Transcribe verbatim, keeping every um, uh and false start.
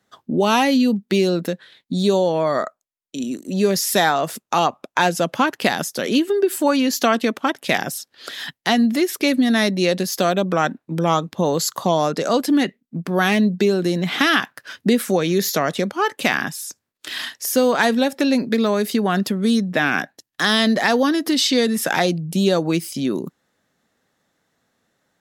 why you build your yourself up as a podcaster, even before you start your podcast. And this gave me an idea to start a blog, blog post called The Ultimate Brand Building Hack Before You Start Your Podcast. So I've left the link below if you want to read that. And I wanted to share this idea with you.